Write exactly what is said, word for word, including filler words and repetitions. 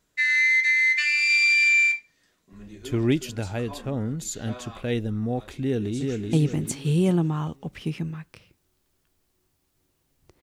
To reach the higher tones and to play them more clearly. En je bent helemaal op je gemak.